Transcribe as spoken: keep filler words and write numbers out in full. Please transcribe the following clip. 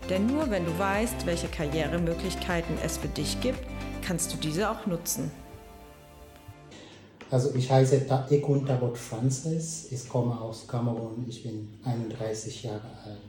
Denn nur wenn du weißt, welche Karrieremöglichkeiten es für dich gibt, kannst du diese auch nutzen. Also ich heiße Ekun Tabot Francis, ich komme aus Kamerun, ich bin einunddreißig Jahre alt.